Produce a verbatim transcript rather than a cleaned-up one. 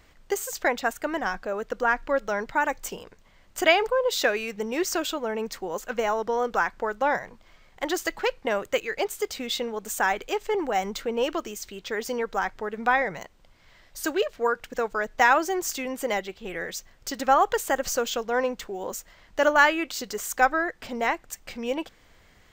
This is Francesca Monaco with the Blackboard Learn product team. Today I'm going to show you the new social learning tools available in Blackboard Learn. And just a quick note that your institution will decide if and when to enable these features in your Blackboard environment. So we've worked with over a thousand students and educators to develop a set of social learning tools that allow you to discover, connect, communicate,